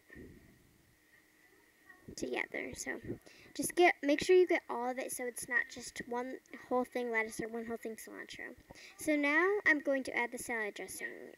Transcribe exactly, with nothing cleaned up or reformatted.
together. So just get, make sure you get all of it so it's not just one whole thing lettuce or one whole thing cilantro. So now I'm going to add the salad dressing.